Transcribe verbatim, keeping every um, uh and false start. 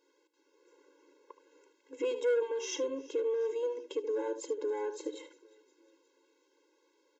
Видеомашинки новинки двадцать двадцать.